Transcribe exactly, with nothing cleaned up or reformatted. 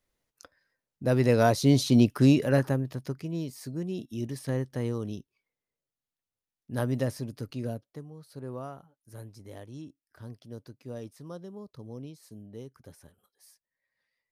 ダビデが真摯に悔い改めた時にすぐに許されたように、涙する時があってもそれは暫時であり、歓喜の時はいつまでも共に住んでくださるのです。